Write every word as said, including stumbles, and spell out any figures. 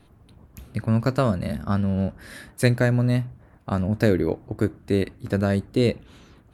でこの方はね、あの前回もねあのお便りを送っていただいて、